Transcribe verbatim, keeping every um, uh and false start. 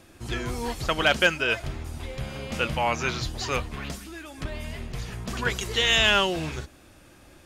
Ça vaut la peine de, de le baser juste pour ça. Break it down!